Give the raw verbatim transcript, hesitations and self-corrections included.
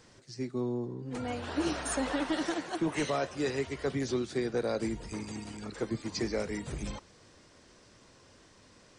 किसी को नहीं सर। क्योंकि बात यह है कि कभी जुल्फे इधर आ रही थी और कभी पीछे जा रही थी।